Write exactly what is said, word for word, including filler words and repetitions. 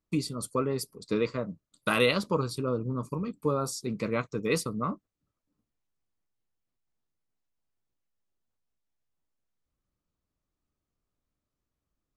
en los cuales pues te dejan tareas, por decirlo de alguna forma, y puedas encargarte de eso, ¿no?